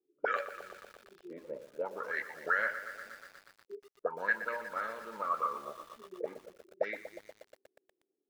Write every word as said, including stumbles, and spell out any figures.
Excuse me, number eight, Brett Fernando Maldonado, eight, eight